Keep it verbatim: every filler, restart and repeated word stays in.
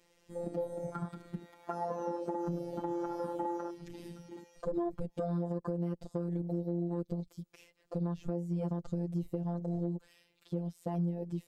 Comment peut-on reconnaître le gourou authentique? Comment choisir entre différents gourous qui enseignent différents